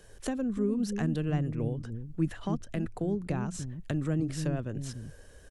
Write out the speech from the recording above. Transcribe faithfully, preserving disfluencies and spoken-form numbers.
Seven rooms and a landlord, with hot and cold gas and running servants.